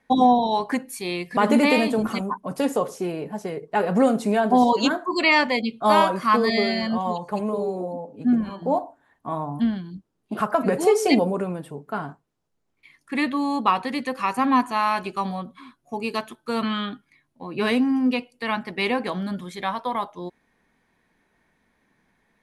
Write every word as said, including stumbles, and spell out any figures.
어, 그치. 마드리드는 근데 좀 이제 강, 어쩔 수 없이 사실, 야, 물론 중요한 어, 도시지만, 입국을 해야 어, 되니까 입국을, 가는 어, 도시고, 경로이긴 음, 하고, 어, 음. 각각 그리고 며칠씩 근데 머무르면 좋을까? 그래도 마드리드 가자마자 네가 뭐 거기가 조금 어, 여행객들한테 매력이 없는 도시라 하더라도